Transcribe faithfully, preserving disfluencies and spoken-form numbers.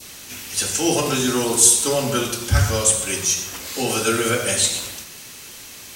It's a four hundred year old stone-built packhouse bridge over the River Esk.